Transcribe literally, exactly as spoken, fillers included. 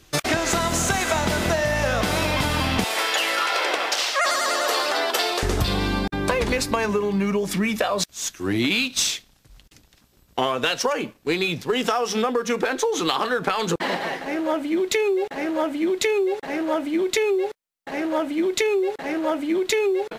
My little noodle three thousand. Screech? Uh, that's right. We need three thousand number two pencils and one hundred pounds of... I love you too. I love you too. I love you too. I love you too. I love you too.